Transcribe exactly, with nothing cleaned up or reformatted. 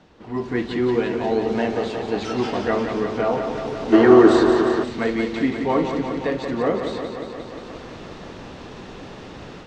Group rate you and all the members of this group are going to rappel. We use maybe three points to protect the ropes.